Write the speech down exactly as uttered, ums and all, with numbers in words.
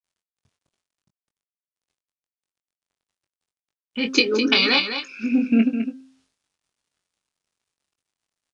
Ê, chị cũng thế đấy.